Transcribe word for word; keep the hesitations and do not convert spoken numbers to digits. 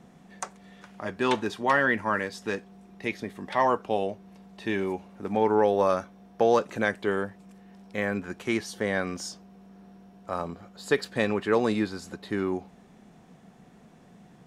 I build this wiring harness that takes me from power pole to the Motorola bullet connector and the case fans um, six pin, which it only uses the two